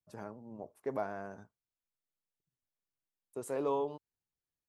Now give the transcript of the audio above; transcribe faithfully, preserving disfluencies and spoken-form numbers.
chẳng hạn một cái bà tôi sẽ luôn